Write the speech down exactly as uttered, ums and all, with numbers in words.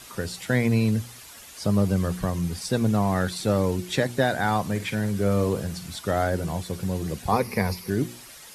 Chris Training. Some of them are from the seminar. So check that out. Make sure and go and subscribe, and also come over to the podcast group